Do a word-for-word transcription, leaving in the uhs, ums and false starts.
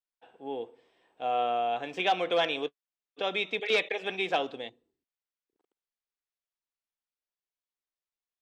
वो आ, हंसिका मोटवानी, वो तो अभी इतनी बड़ी एक्ट्रेस बन गई साउथ में।